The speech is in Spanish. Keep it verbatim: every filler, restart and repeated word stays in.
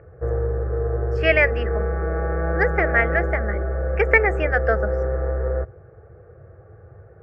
Shielan dijo, no está mal, no está mal. ¿Qué están haciendo todos?